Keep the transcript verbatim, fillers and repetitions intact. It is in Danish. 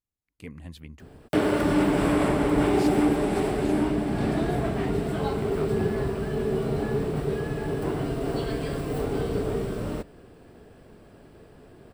gennem hans vindue.